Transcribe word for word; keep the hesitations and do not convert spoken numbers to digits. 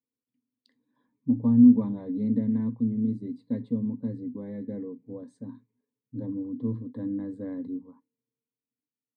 Mukwano gwange agenda n'akunyumiza ekika ky'omukazi gw'ayagala okuwasa nga mu butuufu tannazaalibwa.